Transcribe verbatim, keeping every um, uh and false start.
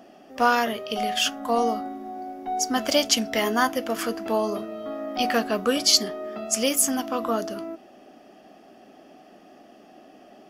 пары или в школу, смотреть чемпионаты по футболу и, как обычно, злиться на погоду.